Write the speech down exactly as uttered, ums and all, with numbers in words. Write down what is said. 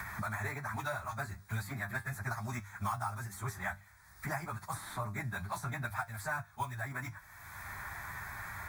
بقى مهاريه جدا. حموده راح بازل ثلاثين، يعني في ناس تنسى كده حمودي انه عدى على بازل السويسري. يعني في لعيبه بتاثر جدا بتاثر جدا في حق نفسها، هو من اللعيبه دي.